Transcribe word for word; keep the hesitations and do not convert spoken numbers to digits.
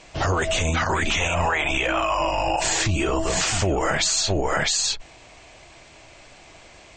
Hurricane, Hurricane Radio. Radio. Feel the force. Force.